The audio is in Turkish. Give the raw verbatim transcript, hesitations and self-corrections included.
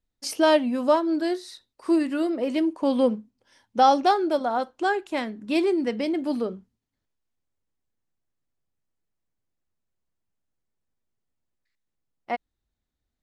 Ağaçlar yuvamdır, kuyruğum elim kolum. Daldan dala atlarken gelin de beni bulun.